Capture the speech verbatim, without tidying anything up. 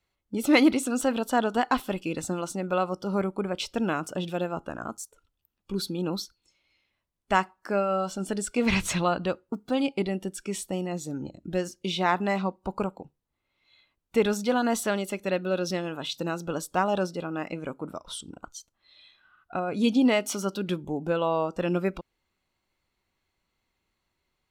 Nicméně, když jsem se vracela do té Afriky, kde jsem vlastně byla od toho roku dva tisíce čtrnáct až dva tisíce devatenáct, plus minus, tak uh, jsem se vždycky vracela do úplně identicky stejné země, bez žádného pokroku. Ty rozdělené silnice, které byly rozdělené v dva tisíce čtrnáct, byly stále rozdělené i v roku dva tisíce osmnáct. Uh, jediné, co za tu dobu bylo tedy nově